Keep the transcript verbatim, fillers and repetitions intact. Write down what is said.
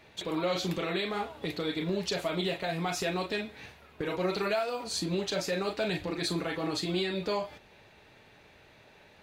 Por un lado es un problema, esto de que muchas familias cada vez más se anoten, pero por otro lado, si muchas se anotan es porque es un reconocimiento